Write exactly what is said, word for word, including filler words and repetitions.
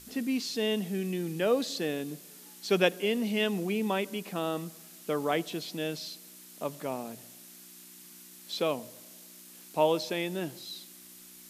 to be sin who knew no sin, so that in him we might become the righteousness of God. So, Paul is saying this.